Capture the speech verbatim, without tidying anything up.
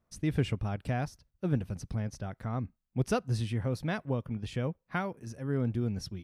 It's the official podcast of indefensive plants dot com. What's up? This is your host, Matt. Welcome to the show. How is everyone doing this week?